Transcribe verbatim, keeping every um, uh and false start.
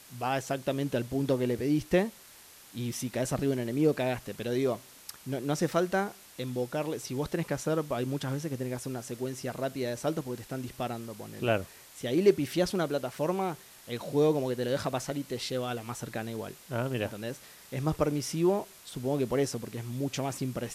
va exactamente al punto que le pediste. Y si caes arriba de un enemigo, cagaste. Pero digo, no, no hace falta invocarle. Si vos tenés que hacer, hay muchas veces que tenés que hacer una secuencia rápida de saltos porque te están disparando, ponele. Claro. Si ahí le pifiás una plataforma, el juego como que te lo deja pasar y te lleva a la más cercana igual. Ah, mira. ¿Entendés? Es más permisivo, supongo que por eso, porque es mucho más impre-